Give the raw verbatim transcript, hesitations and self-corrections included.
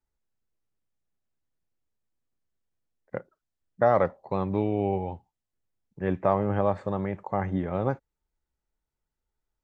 Ca- Cara, quando ele tava em um relacionamento com a Rihanna,